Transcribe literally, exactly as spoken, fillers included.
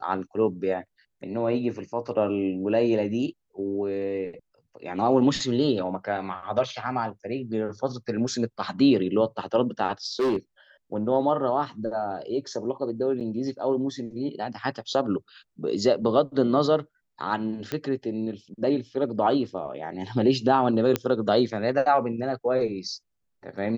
عن كلوب يعني، ان هو يجي في الفتره القليله دي. و يعني اول موسم ليه هو ما كان ما حضرش حاجه مع الفريق غير فتره الموسم التحضيري اللي هو التحضيرات بتاعه الصيف، وان هو مره واحده يكسب لقب الدوري الانجليزي في اول موسم ليه، لا ده هتحسب له. بغض النظر عن فكره ان باقي الفرق ضعيفه، يعني انا ماليش دعوه ان باقي الفرق ضعيفه، انا ليا دعوه بان انا كويس. انت فاهم؟